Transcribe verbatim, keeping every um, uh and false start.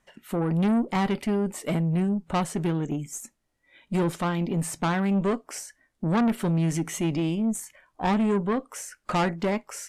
for new attitudes and new possibilities. You'll find inspiring books, wonderful music C Ds, audiobooks, card decks,